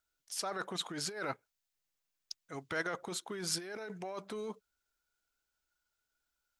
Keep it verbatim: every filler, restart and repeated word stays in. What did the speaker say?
Sabe a cuscuzeira? Eu pego a cuscuzeira e boto